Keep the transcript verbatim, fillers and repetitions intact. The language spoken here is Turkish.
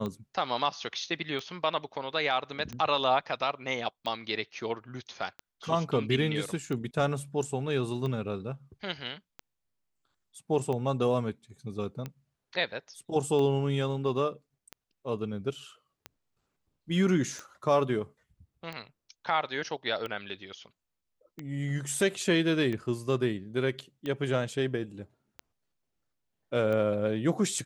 lazım. Tamam, az çok işte biliyorsun. Bana bu konuda yardım et. Aralığa kadar ne yapmam gerekiyor lütfen? Kanka Sustum, birincisi dinliyorum. Şu. Bir tane spor salonuna yazıldın herhalde. Hı hı. Spor salonundan devam edeceksin zaten. Evet. Spor salonunun yanında da adı nedir? Bir yürüyüş. Kardiyo. Hı hı. Kardiyo çok ya önemli diyorsun. Yüksek şeyde değil. Hızda değil. Direkt yapacağın şey belli. Ee, yokuş çık.